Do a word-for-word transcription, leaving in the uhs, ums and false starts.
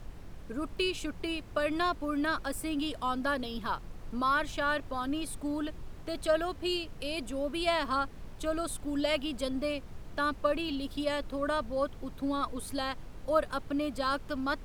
रुट्टी शुट्टी पढ़ना पुढ़ना असेंगी औंदा नेईं हा मार शार पौनी स्कूल ते चलो फ्ही एह् जो बी ऐ हा चलो स्कूलै गी जंदे तां पढ़ी लिखियै थोह्ड़ा बहुत उत्थुआं उसलै होर अपने जागत मत